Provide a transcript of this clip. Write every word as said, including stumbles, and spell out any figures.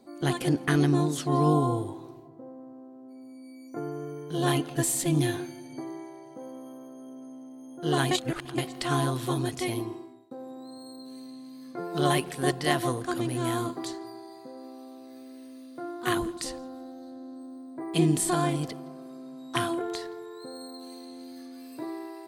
like an animal's roar, like the singer, like reptile vomiting, like the devil coming out, out, inside,